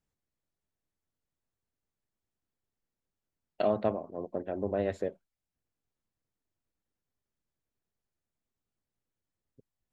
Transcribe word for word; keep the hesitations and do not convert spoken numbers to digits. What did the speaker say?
اه طبعا، ما كانش عندهم اي اسئله.